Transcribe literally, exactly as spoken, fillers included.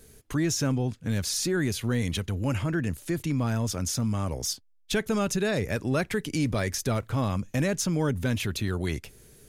pre-assembled, and have serious range up to one hundred fifty miles on some models. Check them out today at electric e bikes dot com and add some more adventure to your week.